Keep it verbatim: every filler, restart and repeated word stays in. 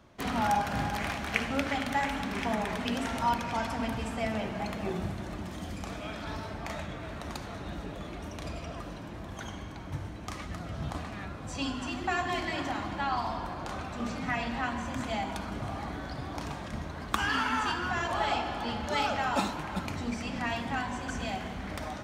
Uh, recruitment class for feast on four twenty-seven. Thank you.请金巴队队长到主席台一趟，谢谢。请金巴队领队到主席台一趟，谢谢。